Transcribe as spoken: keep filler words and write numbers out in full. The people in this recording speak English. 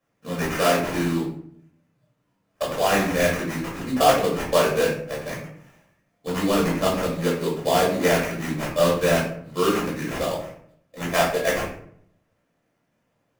when they try to apply these attributes. We talked about this quite a bit, I think. When you want to become something, you have to apply the attributes of that version of yourself, and you have to execute.